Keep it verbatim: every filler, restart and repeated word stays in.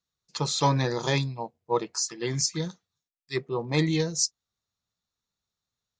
Estos son el reino por excelencia de bromelias